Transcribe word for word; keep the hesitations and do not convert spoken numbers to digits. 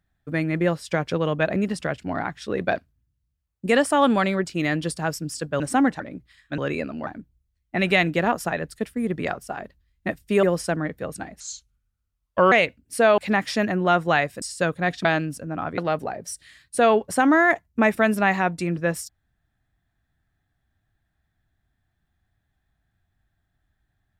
moving. Maybe I'll stretch a little bit. I need to stretch more actually, but get a solid morning routine in just to have some stability in the summertime, stability in the morning. And again, get outside. It's good for you to be outside. And it feels summer. It feels nice. All right. So connection and love life. So connection, friends, and then obviously love lives. So summer, my friends and I have deemed this